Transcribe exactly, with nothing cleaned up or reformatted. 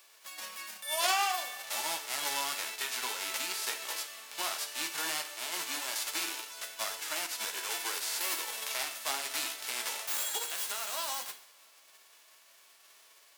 All analog and digital A V signals, plus Ethernet and U S B, are transmitted over a single Cat five E cable. Oh, that's not all.